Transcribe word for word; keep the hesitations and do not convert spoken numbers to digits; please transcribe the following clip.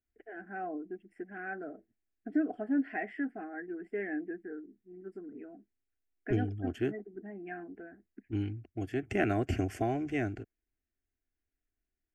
嗯，还有就是其他的，好像好像台式反而有些人就是不怎么用，感觉嗯，跟我觉得，国内就不太一样。对，嗯，我觉得电脑挺方便的。